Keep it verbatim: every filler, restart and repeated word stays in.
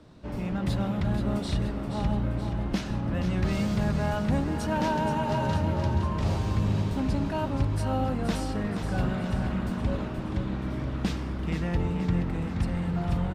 이 맘 전하고 싶어 When you ring my valentine 언젠가부터였을까 기다림의 끝에 너